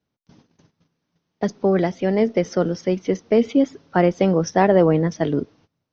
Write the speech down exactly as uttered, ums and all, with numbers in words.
Las poblaciones de solo seis especies parecen gozar de buena salud.